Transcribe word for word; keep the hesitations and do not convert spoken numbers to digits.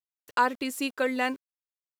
आर.टी.सी कडल्यान